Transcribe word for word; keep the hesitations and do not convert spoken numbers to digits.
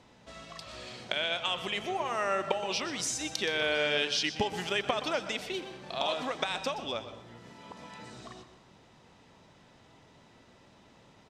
Euh, en voulez-vous un bon jeu ici que euh, j'ai pas vu venir partout dans le défi? Uh, Odd Battle.